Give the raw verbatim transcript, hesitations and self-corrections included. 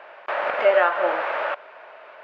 Terahome